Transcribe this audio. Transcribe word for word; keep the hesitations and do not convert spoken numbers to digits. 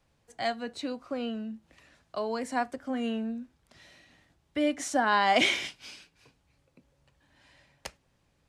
ever too clean. Always have to clean. Big sigh.